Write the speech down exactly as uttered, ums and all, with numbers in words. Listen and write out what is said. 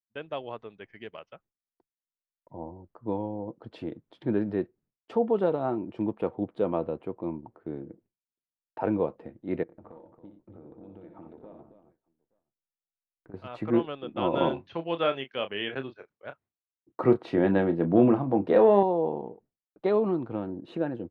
된다고 하던데 그게 맞아? 어 그거 그치. 근데 근데 초보자랑 중급자, 고급자마다 쪼끔 그 다른 것 같아. 일의 그 그 운동의 강도가. 그래서 아 지금 그러면은 나는 어어. 초보자니까 매일 해도 되는 거야? 그렇지. 왜냐면 이제 몸을 한번 깨워 깨우는 그런 시간이 좀